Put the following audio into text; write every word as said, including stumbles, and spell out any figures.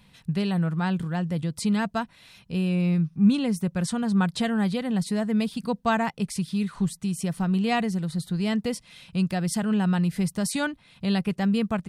de la Normal Rural de Ayotzinapa. Eh, miles de personas marcharon ayer en la Ciudad de México para exigir justicia. Familiares de los estudiantes encabezaron la manifestación en la que también participaron